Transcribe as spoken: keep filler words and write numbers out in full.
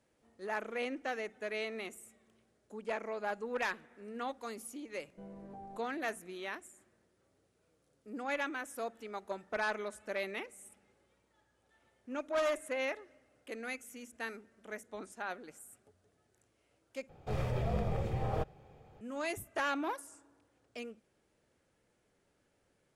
La renta de trenes cuya rodadura no coincide con las vías, ¿no era más óptimo comprar los trenes? No puede ser que no existan responsables. Que no estamos en